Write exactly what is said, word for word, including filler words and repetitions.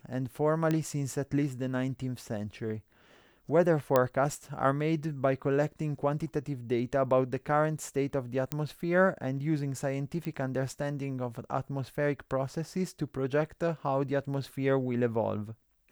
and formally since at least the nineteenth century. Weather forecasts are made by collecting quantitative data about the current state of the atmosphere and using scientific understanding of atmospheric processes to project uh, how the atmosphere will evolve.